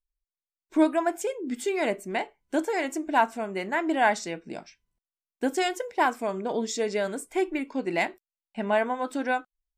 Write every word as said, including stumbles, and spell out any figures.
Programatiğin bütün yönetimi data yönetim platformu denilen bir araçla yapılıyor. Data yönetim platformunda oluşturacağınız tek bir kod ile hem arama motoru,